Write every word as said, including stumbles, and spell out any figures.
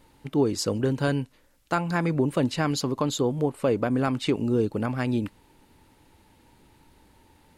tuổi sống đơn thân, tăng hai mươi bốn phần trăm so với con số một phẩy ba mươi lăm triệu người của năm hai nghìn.